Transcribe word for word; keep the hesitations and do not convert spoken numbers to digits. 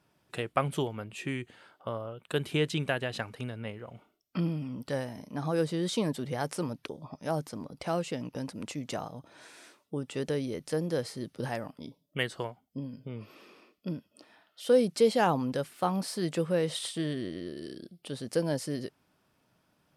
可以帮助我们去呃更贴近大家想听的内容。嗯，对。然后尤其是性的主题它这么多，要怎么挑选跟怎么聚焦，我觉得也真的是不太容易。没错。嗯嗯嗯。所以接下来我们的方式就会是，就是真的是